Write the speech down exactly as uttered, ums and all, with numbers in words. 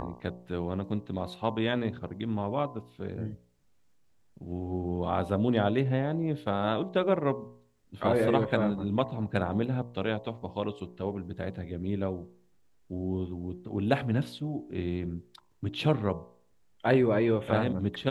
يعني كانت وانا كنت مع اصحابي يعني خارجين مع بعض في، مم. وعزموني عليها يعني، فقلت اجرب. اي فالصراحه ايوه كان فاهمك. المطعم كان عاملها بطريقه تحفه خالص، والتوابل بتاعتها جميله و... و... واللحم نفسه إيه، متشرب. ايوه ايوه فاهم، فاهمك.